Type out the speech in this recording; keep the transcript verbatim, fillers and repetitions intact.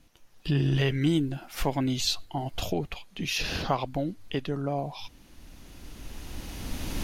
Les mines fournissent entre autres du charbon et de l'or.